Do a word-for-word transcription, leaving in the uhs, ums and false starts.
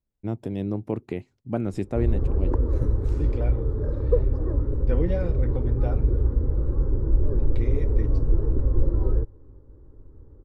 no teniendo un porqué. Bueno, sí está bien hecho, güey. Sí, claro. Te voy a recomendar que te,